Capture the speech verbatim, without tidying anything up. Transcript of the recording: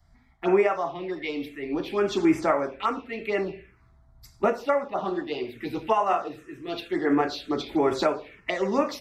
and we have a Hunger Games thing. Which one should we start with? I'm thinking, let's start with the Hunger Games, because the Fallout is, is much bigger and much, much cooler. So it looks